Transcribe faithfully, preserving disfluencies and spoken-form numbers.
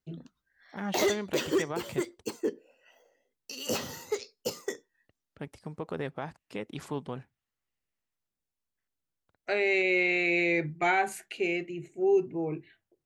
Ah, yo también practiqué básquet. Practiqué un poco de básquet y fútbol. Eh, básquet y fútbol.